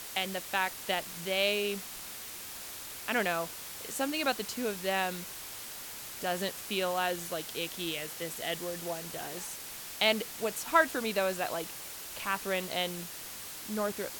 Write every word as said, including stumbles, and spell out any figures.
and the fact that they, I don't know, something about the two of them doesn't feel as, like, icky as this Edward one does. And what's hard for me, though, is that, like, Catherine and Northrop